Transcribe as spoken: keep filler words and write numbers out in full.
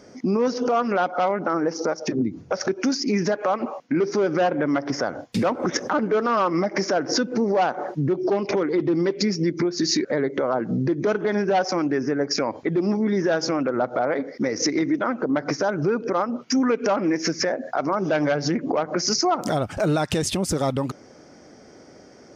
n'osent prendre la parole dans l'espace public. Parce que tous, ils attendent le feu vert de Macky Sall. Donc, en donnant à Macky Sall ce pouvoir de contrôle et de maîtrise du processus électoral, de, d'organisation des élections et de mobilisation de l'appareil, mais c'est évident que Macky Sall veut prendre tout le temps nécessaire avant d'engager quoi que ce soit. Alors, la question sera donc...